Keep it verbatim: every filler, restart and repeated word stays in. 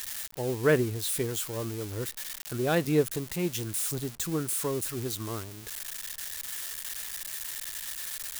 Already his fears were on the alert, and the idea of contagion flitted to and fro through his mind.